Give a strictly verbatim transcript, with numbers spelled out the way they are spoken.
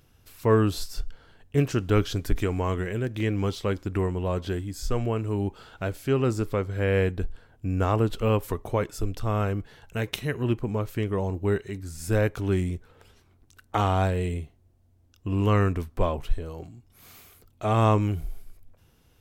first introduction to Killmonger. And again, much like the Dora Milaje, he's someone who I feel as if I've had knowledge of for quite some time, and I can't really put my finger on where exactly I learned about him. Um,